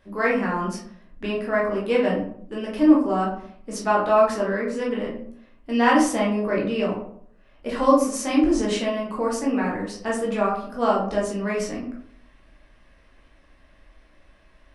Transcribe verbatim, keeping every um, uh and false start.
greyhounds, being correctly given, then the Kennel Club is about dogs that are exhibited, and that is saying a great deal. It holds the same position in coursing matters as the Jockey Club does in racing.